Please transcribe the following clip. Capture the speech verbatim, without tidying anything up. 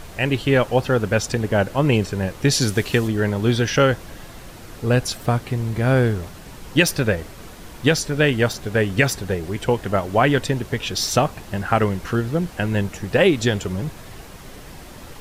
Andy here, author of the best Tinder guide on the internet. This is the Kill You're in a Loser show. Let's fucking go. Yesterday, yesterday, yesterday, yesterday, we talked about why your Tinder pictures suck and how to improve them. And then today, gentlemen,